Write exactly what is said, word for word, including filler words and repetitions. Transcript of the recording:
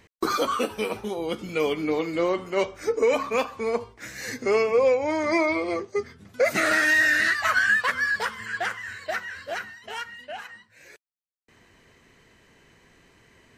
Oh, no, no, no, no.